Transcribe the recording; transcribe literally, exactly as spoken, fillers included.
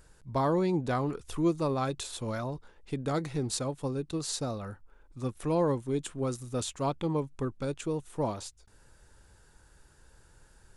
Burrowing down through the light soil, he dug himself a little cellar, the floor of which was the stratum of perpetual frost.